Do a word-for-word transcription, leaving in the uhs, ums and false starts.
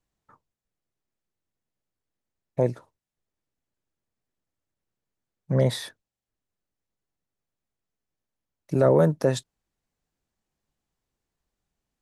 حلو. ماشي. لو انت ش...